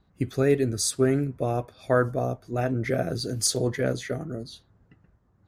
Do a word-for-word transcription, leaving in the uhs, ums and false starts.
He played in the swing, bop, hard bop, Latin jazz and soul jazz genres.